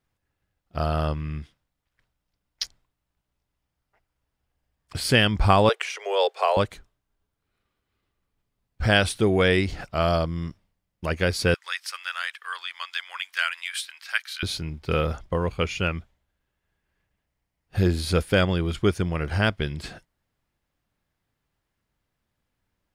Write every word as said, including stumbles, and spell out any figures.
Um, Sam Pollock, Shmuel Pollock, passed away, um, like I said, late Sunday night, early Monday morning down in Houston, Texas, and uh, Baruch Hashem, his uh, family was with him when it happened.